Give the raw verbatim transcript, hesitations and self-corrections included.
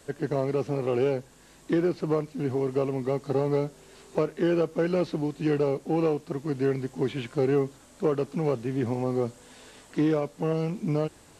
कि कांग्रेस नाल रलिया इहदे संबंध च होर गल मंगा करांगा पर इहदा पहला सबूत जिहड़ा ओहदा उत्तर कोई देण दी कोशिश करियो तुहाडा धन्नवादी भी होवांगा कि अपना